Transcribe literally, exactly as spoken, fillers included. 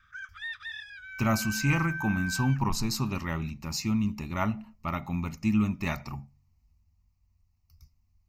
Tras su cierre comenzó un proceso de rehabilitación integral para convertirlo en teatro.